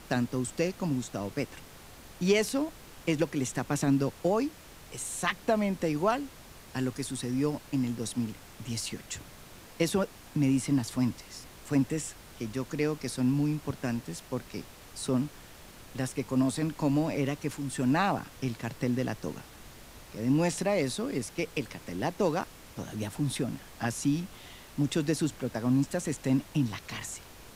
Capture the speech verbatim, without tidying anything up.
tanto usted como Gustavo Petro. Y eso es lo que le está pasando hoy, exactamente igual a lo que sucedió en el dos mil dieciocho. Eso me dicen las fuentes, fuentes que yo creo que son muy importantes porque son las que conocen cómo era que funcionaba el cartel de la toga. Lo que demuestra eso es que el cartel de la toga todavía funciona, así muchos de sus protagonistas estén en la cárcel.